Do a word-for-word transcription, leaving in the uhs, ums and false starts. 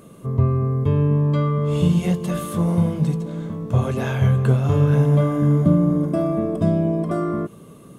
Jättefåndigt på lärgården.